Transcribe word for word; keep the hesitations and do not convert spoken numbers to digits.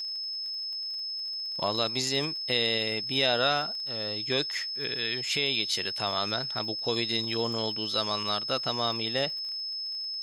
Valla bizim eee, bir ara eee YÖK eee, şeye geçirdi tamamen. Ha bu Covid'in yoğun olduğu zamanlarda tamamıyla